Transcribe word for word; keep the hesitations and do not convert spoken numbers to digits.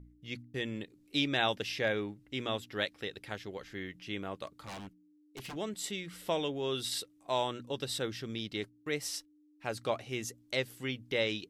you can email the show, emails directly at the casual watcher at gmail dot com. If you want to follow us on other social media, Chris has got his Everyday